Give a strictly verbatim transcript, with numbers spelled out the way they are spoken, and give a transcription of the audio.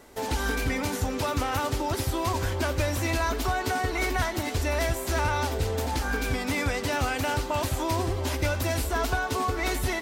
Mimi mfungwa mahabusu na penzi lako ndo linanitesa. Mimi nimejawa na hofu yote sababu